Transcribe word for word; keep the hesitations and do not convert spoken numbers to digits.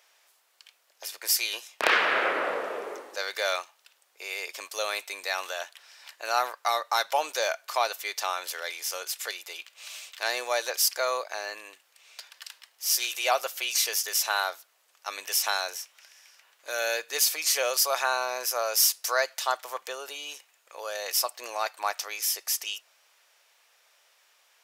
As we can see, there we go. It can blow anything down there. And I, I, I bombed it quite a few times already, so it's pretty deep. Anyway, let's go and see the other features this have. I mean, this has. Uh, this feature also has a spread type of ability, where it's something like my three sixty